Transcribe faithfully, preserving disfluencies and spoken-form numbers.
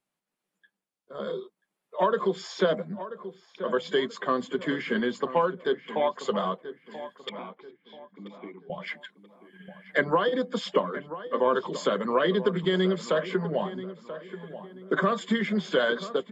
Uh, Article seven of our state's constitution is the part that talks about in the state of Washington. And right at the start of Article seven, right at the beginning of Section one, the Constitution says that